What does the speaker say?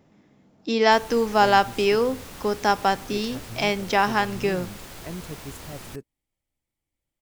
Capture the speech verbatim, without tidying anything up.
Elattuvalapil Gottipati and Jahangir